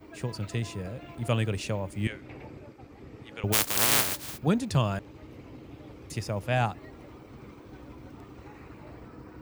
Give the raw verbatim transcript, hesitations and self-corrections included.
shorts and t-shirt. You've only got to show off you. You've got to work on you. Wintertime, yourself out.